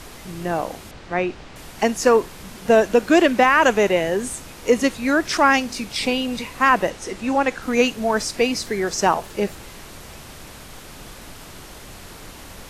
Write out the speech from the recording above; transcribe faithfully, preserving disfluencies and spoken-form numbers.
No, right? And so the, the good and bad of it is, is if you're trying to change habits, if you want to create more space for yourself, if